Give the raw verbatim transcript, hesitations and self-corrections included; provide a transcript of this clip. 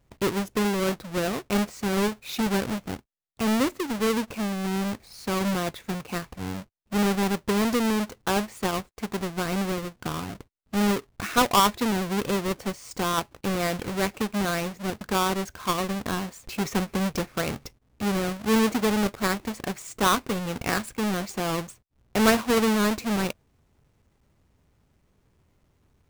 it was the Lord's will, and so she went with it. And this is where we can learn so much from Catherine. You know, that abandonment of self to the divine will of God. You know, how often are we able to stop and recognize that God is calling us to something different? You know, we need to get in the practice of stopping and asking ourselves, am I holding on to my